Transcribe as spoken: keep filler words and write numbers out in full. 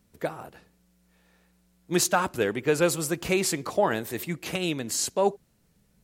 God. Let me stop there, because as was the case in Corinth, if you came and spoke